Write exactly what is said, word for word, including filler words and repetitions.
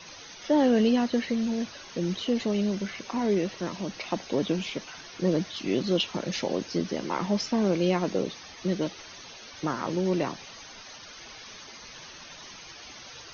塞尔维利亚就是因为我们去的时候，因为不是二月份，然后差不多就是那个橘子成熟季节嘛，然后塞尔维利亚的那个马路两